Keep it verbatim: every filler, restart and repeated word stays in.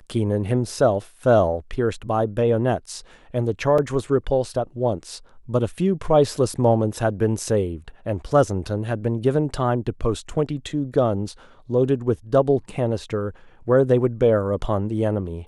Keenan himself fell, pierced by bayonets, and the charge was repulsed at once, but a few priceless moments had been saved, and Pleasanton had been given time to post twenty-two guns loaded with double canister where they would bear upon the enemy.